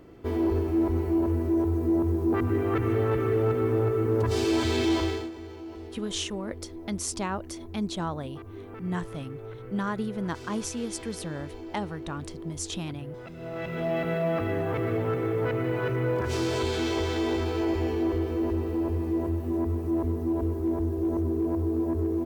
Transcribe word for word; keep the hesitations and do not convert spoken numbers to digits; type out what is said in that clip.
He was short and stout and jolly. Nothing, not even the iciest reserve, ever daunted Miss Channing.